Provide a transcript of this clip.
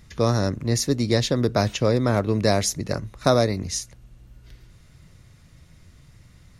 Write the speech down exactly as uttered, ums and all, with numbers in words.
هم نصف دیگه‌ش هم به بچه‌های مردم درس میدم. خبری نیست.